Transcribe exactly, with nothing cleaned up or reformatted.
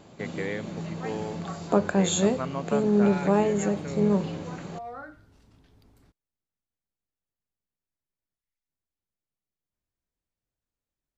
Покажи Пеннивайза кино.